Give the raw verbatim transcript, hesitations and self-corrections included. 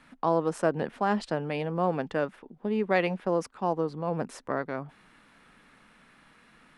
All of a sudden it flashed on me in a moment of, what do you writing fellows call those moments, Spargo?